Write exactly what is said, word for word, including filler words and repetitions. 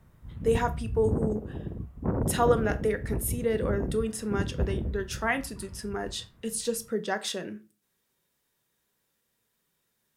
They have people who tell them that they're conceited or doing too much, or they, they're trying to do too much. It's just projection.